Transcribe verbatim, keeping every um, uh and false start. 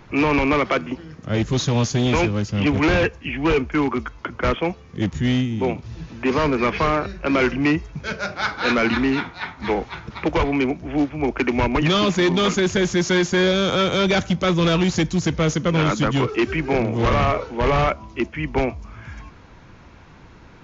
Non, non, on ne l'a pas dit. Ah, il faut se renseigner, c'est vrai. Je voulais jouer un peu au garçon. Et puis... Bon, devant mes enfants, elle m'a allumé. Elle m'a allumé. Bon, pourquoi vous me vous, vous moquez de moi, moi Non, c'est non, c'est c'est c'est c'est un, un gars qui passe dans la rue, c'est tout, c'est pas c'est pas dans ah, le studio. Et puis bon, voilà, voilà, et puis bon.